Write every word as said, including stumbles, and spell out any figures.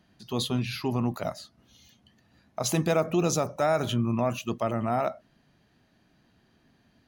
situações de chuva no caso. As temperaturas à tarde no norte do Paraná